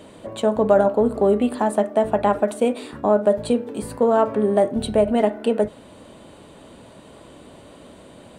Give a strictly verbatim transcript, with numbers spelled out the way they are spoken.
बच्चों को बड़ों को कोई भी खा सकता है फटाफट से। और बच्चे इसको आप लंच बैग में रख के